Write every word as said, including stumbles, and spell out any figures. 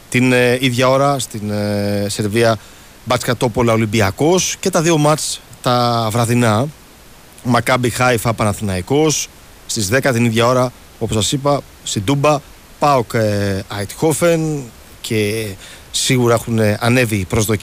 Την ε, ίδια ώρα στην ε, Σερβία Μπάτσκα Τόπολα Ολυμπιακός και τα δύο μάτς τα βραδινά. Μακάμπι Χάιφα Παναθηναϊκός στις δέκα την ίδια ώρα, όπως σας είπα, στην Τούμπα. ΠΑΟΚ Αιτχόφεν και σίγουρα έχουν ανέβει οι προσδοκίες